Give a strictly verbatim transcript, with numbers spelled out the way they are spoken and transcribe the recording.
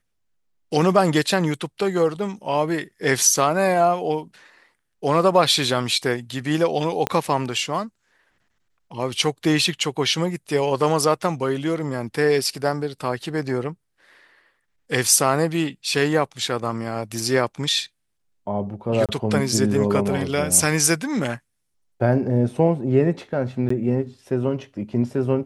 Onu ben geçen YouTube'da gördüm. Abi efsane ya. O ona da başlayacağım işte gibiyle onu o kafamda şu an. Abi çok değişik, çok hoşuma gitti ya. O adama zaten bayılıyorum yani. Te eskiden beri takip ediyorum. Efsane bir şey yapmış adam ya. Dizi yapmış. Abi bu kadar YouTube'dan komik bir dizi izlediğim olamaz kadarıyla. ya. Sen izledin mi? Ben e, son yeni çıkan, şimdi yeni sezon çıktı. İkinci sezon